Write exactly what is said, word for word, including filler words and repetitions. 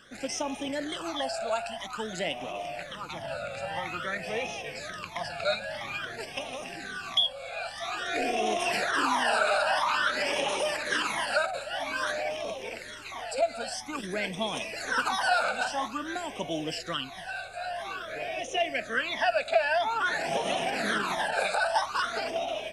for something a little less likely to cause aggro. Some longer game, please. Nice and clean. Tempers still ran high, but he showed remarkable restraint. I say, referee, have a cow.